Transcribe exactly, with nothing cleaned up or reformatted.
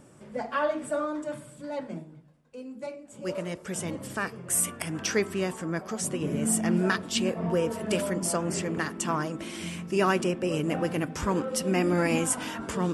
that Alexander Fleming invented... We're going to present facts and trivia from across the years and match it with different songs from that time. The idea being that we're going to prompt memories, prompt